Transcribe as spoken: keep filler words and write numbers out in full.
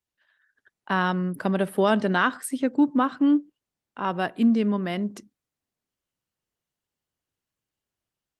Ähm, kann man davor und danach sicher gut machen, aber in dem Moment